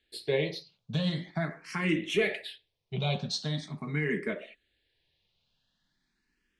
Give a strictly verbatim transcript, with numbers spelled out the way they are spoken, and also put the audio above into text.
States, they have hijacked the United States of America.